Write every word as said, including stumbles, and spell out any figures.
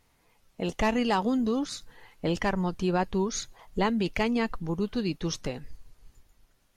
Elkarri lagunduz, elkar motibatuz, lan bikainak burutu dituzte.